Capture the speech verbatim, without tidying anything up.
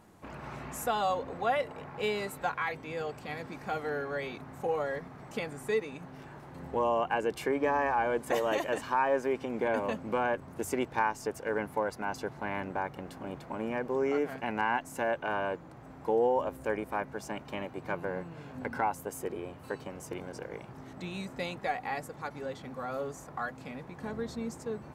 So what is the ideal canopy cover rate for Kansas City? Well, as a tree guy, I would say like as high as we can go. But the city passed its urban forest master plan back in twenty twenty, I believe, okay. and that set a goal of thirty-five percent canopy cover mm. across the city for Kansas City, Missouri. Do you think that as the population grows, our canopy coverage needs to